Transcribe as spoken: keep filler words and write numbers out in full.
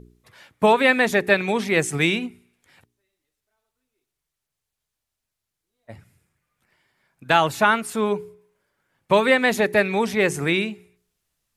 Povieme, že ten muž je zlý. Dal šancu. Povieme, že ten muž je zlý.